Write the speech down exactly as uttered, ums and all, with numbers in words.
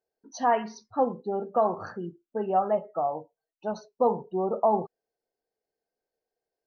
Trais powdwr golchi biolegol dros bowdwr olchi.